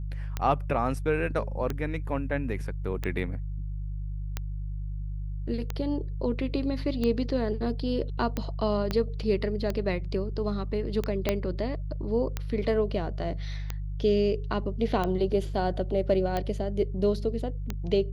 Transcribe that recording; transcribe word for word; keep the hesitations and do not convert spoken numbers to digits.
आप transparent organic content देख सकते हो ओटीटी में। लेकिन ओटीटी में फिर ये भी तो है ना कि आप अ, जब थिएटर में जाके बैठते हो तो वहाँ पे जो कंटेंट होता है वो फिल्टर होके आता है कि आप अपनी फैमिली के साथ, अपने परिवार के साथ, दोस्तों के साथ देख